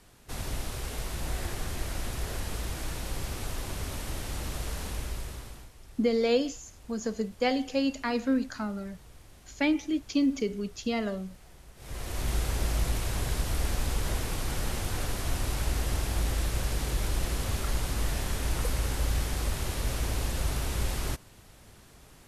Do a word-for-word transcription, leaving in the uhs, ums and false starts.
The lace was of a delicate ivory color, faintly tinted with yellow.